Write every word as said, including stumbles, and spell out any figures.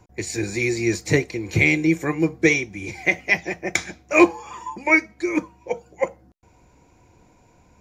It's as easy as taking candy from a baby. Oh my God.